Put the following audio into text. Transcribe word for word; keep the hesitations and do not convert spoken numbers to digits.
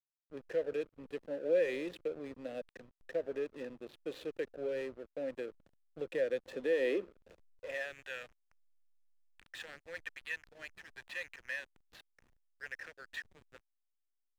we've covered it in different ways, but we've not covered it in the specific way we're going to look at it today. And uh, so I'm going to begin going through the Ten Commandments. We're going to cover two of them